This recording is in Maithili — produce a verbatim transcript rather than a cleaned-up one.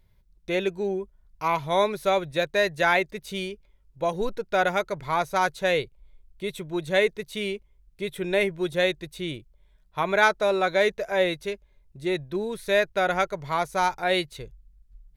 तेलुगु आ हमसभ जतय जाइत छी, बहुत तरहक भाषा छै, किछु बुझैत छी, किछु नहि बुझैत छी, हमरा तऽ लगैत अछि जे दू सए तरहक भाषा अछि।